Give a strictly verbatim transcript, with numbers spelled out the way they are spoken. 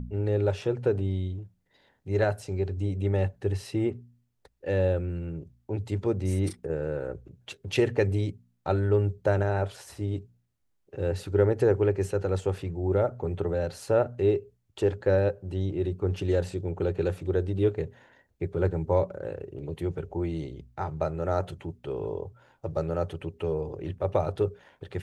nella scelta di, di Ratzinger di, di mettersi ehm, un tipo di... eh, c- cerca di allontanarsi eh, sicuramente da quella che è stata la sua figura controversa e cerca di riconciliarsi con quella che è la figura di Dio, che, che è quella che è un po' eh, il motivo per cui ha abbandonato tutto, ha abbandonato tutto il papato, perché